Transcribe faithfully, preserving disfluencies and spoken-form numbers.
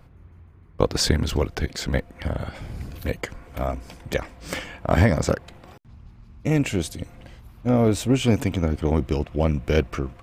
About the same as what it takes to make, uh, make, um, yeah. Uh, hang on a sec. Interesting. You know, I was originally thinking that I could only build one bed per